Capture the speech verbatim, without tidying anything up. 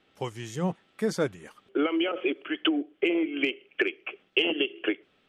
Provision, qu'est-ce à dire? L'ambiance est plutôt électrique. Électrique.